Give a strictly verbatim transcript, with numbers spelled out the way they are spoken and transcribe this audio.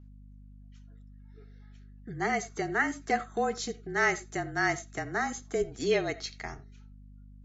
Настя, Настя хочет, Настя, Настя, Настя девочка.